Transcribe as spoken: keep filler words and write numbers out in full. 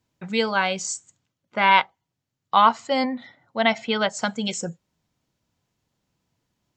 I realized that often when I feel that something is a